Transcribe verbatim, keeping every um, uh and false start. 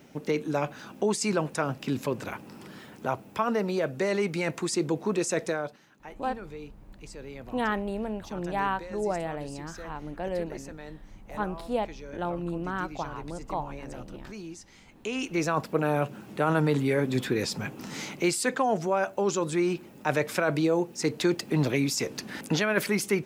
là aussi longtemps qu'il faudra. La pandémie a bel et bien poussé beaucoup de secteurs à innover et se réinventer. งานนี้มันคงยากด้วยอะไรเงี้ยค่ะมันก็เลยเหมือนความเครียดเรามีมากกว่าเมื่อก่อนอะไรเงี้ยet des entrepreneurs dans le milieu du tourisme. Et ce qu'on voit aujourd'hui avec Frabio, c'est toute une réussite. J'aimerais féliciter